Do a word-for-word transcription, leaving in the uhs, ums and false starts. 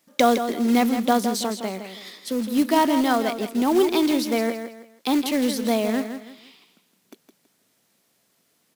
does never doesn't start there. So you gotta know that if no one enters there, enters there,